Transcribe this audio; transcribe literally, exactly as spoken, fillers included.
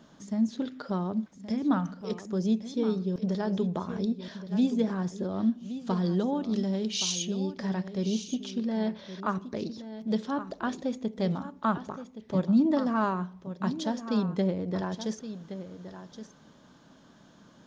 în sensul că tema expoziției de la Dubai vizează valorile și caracteristicile apei. De fapt, asta este tema, apa. Pornind de la această idee, de la acest